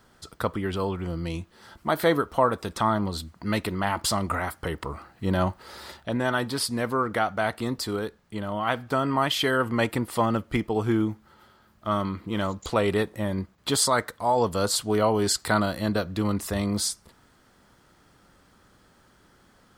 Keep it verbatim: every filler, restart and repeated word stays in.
a couple years older than me. My favorite part at the time was making maps on graph paper, you know, and then I just never got back into it. You know, I've done my share of making fun of people who, um, you know, played it. And just like all of us, we always kind of end up doing things